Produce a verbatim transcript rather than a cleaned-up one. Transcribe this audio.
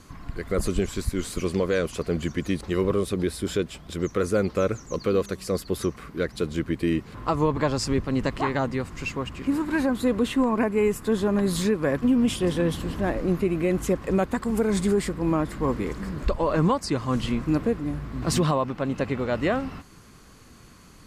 Jak na co dzień wszyscy już rozmawiają z czatem G P T, nie wyobrażam sobie słyszeć, żeby prezenter odpowiadał w taki sam sposób jak czat G P T. A wyobraża sobie pani takie radio w przyszłości? Nie wyobrażam sobie, bo siłą radia jest to, że ono jest żywe. Nie myślę, że sztuczna inteligencja ma taką wrażliwość, jaką ma człowiek. To o emocje chodzi? No pewnie. A słuchałaby pani takiego radia?